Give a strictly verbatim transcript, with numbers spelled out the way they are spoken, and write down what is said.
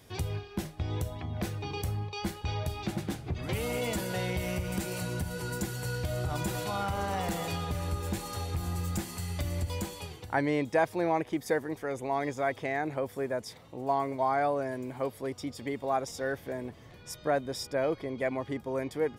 Really, I'm fine. I mean, definitely want to keep surfing for as long as I can. Hopefully that's a long while, and hopefully teach the people how to surf and spread the stoke and get more people into it.